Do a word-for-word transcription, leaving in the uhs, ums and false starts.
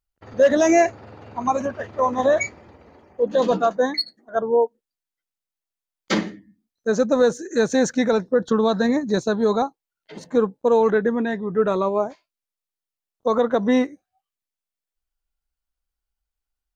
देख लेंगे हमारे जो ट्रैक्टर ओनर है वो क्या बताते हैं। अगर वो जैसे तो वैसे ऐसे इसकी क्लच प्लेट छुड़वा देंगे, जैसा भी होगा। उसके ऊपर ऑलरेडी मैंने एक वीडियो डाला हुआ है, तो अगर कभी